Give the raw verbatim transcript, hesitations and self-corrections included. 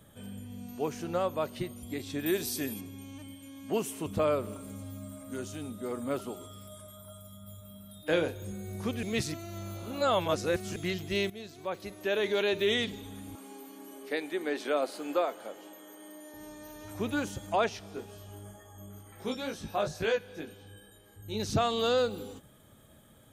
Boşuna vakit geçirirsin, buz tutar, gözün görmez olur. Evet, Kudüs'ümüz namazı bildiğimiz vakitlere göre değil, kendi mecrasında akar. Kudüs aşktır, Kudüs hasrettir. İnsanlığın